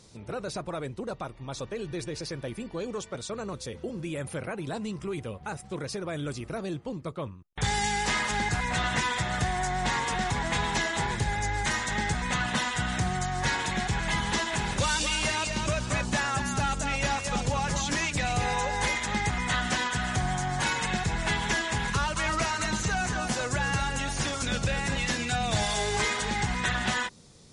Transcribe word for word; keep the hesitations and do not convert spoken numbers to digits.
Entradas a PorAventura Park más hotel desde sesenta y cinco euros persona noche. Un día en Ferrari Land incluido. Haz tu reserva en logitravel punto com.